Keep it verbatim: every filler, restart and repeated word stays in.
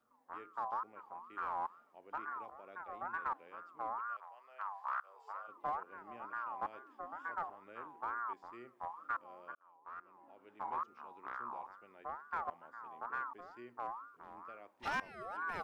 երկաթ կում է խնդիրը ավելի հրապարակային ներկայացվում, բնական է սա կարող է միանշանակ խթանել, որպեսզի ավելի մեծ ուշադրություն դարձվեն այդ թեմամասերին, որպեսզի ինտերակտիվ